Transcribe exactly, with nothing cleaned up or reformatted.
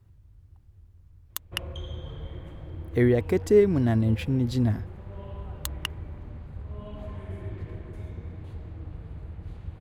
Ewia ketee mu na nantwi no gyina.